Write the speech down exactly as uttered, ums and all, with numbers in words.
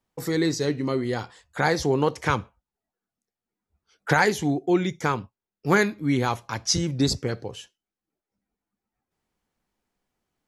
fail say adwuma we are, Christ will not come. Christ will only come when we have achieved this purpose.